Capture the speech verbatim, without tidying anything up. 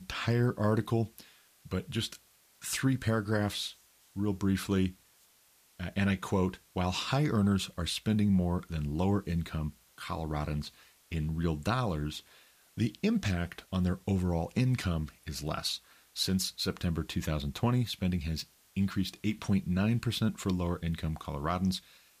entire article, but just three paragraphs real briefly. Uh, and I quote, while high earners are spending more than lower income Coloradans in real dollars, the impact on their overall income is less. Since September two thousand twenty, spending has increased eight point nine percent for lower income Coloradans